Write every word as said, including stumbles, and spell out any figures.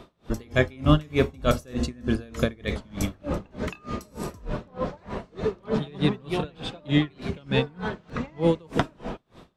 देखा कि इन्होंने भी अपनी काफ़ी सारी चीज़ें प्रिजर्व करके रखी हुई हैं। ये जी नुसरत ईट का मेन्यू, वो तो